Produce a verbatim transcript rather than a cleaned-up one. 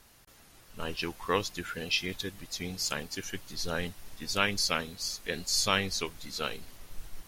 Nigel Cross differentiated between scientific design, design science, and science of design.